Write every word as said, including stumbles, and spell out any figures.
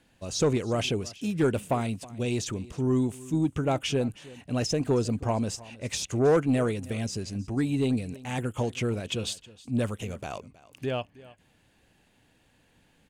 Uh, Soviet Russia was eager to find ways to improve food production, and Lysenkoism promised extraordinary advances in breeding and agriculture that just never came about. Yeah.